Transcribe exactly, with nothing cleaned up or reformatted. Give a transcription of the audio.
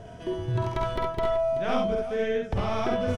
जब ते साध